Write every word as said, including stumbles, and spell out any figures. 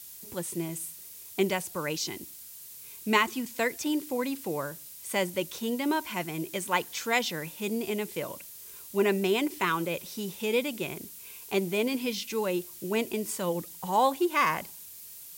hopelessness, and desperation. Matthew thirteen forty-four says the kingdom of heaven is like treasure hidden in a field. When a man found it, he hid it again, and then in his joy went and sold all he had